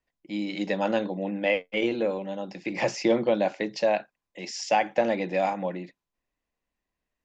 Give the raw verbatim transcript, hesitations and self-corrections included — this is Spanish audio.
y, y te mandan como un mail o una notificación con la fecha exacta en la que te vas a morir.